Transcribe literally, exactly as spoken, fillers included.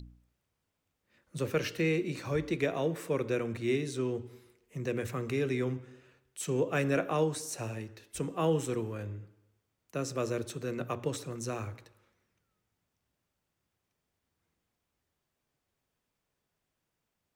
So verstehe ich heutige Aufforderung Jesu in dem Evangelium zu einer Auszeit, zum Ausruhen, das, was er zu den Aposteln sagt.